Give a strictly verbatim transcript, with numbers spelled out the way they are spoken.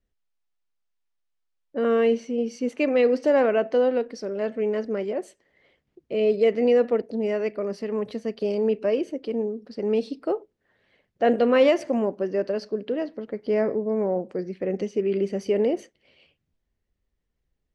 Ay, sí, sí, es que me gusta, la verdad, todo lo que son las ruinas mayas. Eh, ya he tenido oportunidad de conocer muchas aquí en mi país, aquí en, pues, en México, tanto mayas como, pues, de otras culturas, porque aquí ha hubo, pues, diferentes civilizaciones.